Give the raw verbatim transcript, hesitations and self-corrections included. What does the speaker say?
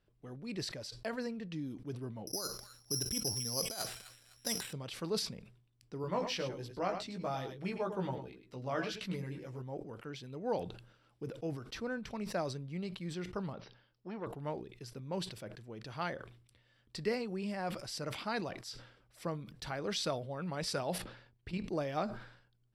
where we discuss everything to do with remote work with the people who know it best. Thanks so much for listening. The Remote Show is brought to you by We Work Remotely, the largest community of remote workers in the world. With over two hundred twenty thousand unique users per month, We Work Remotely is the most effective way to hire. Today, we have a set of highlights from Tyler Selhorn, myself, Pete Lea,